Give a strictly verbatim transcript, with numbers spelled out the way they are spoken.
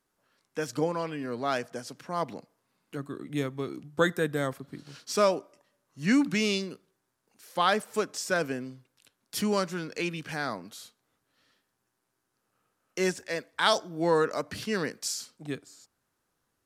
that's going on in your life that's a problem. Yeah, but break that down for people. So you being five foot seven, two hundred eighty pounds is an outward appearance. Yes.